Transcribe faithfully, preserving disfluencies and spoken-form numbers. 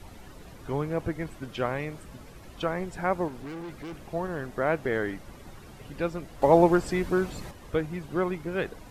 Going up against the Giants, the Giants have a really good corner in Bradbury. He doesn't follow receivers, but he's really good.